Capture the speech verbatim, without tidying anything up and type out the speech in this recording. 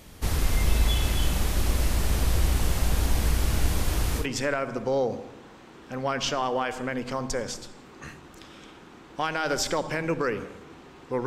Put his head over the ball and won't shy away from any contest. I know that Scott Pendlebury